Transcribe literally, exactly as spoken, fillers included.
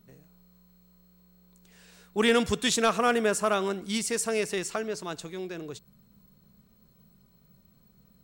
우리는 붙드시는 하나님의 사랑은 이 세상에서의 삶에서만 적용되는 것입니다.